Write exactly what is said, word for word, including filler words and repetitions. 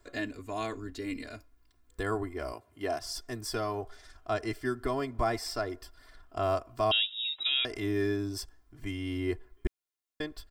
and Vah Rudania. There we go. Yes. And so uh, if you're going by sight, uh, Vah is the